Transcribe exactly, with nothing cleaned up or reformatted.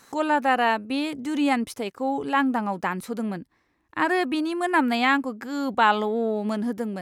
गलादारआ बे डुरियान फिथाइखौ लांदांआव दानस'दोंमोन आरो बेनि मोनामनाया आंखौ गोबाल' मोनहोदोंमोन।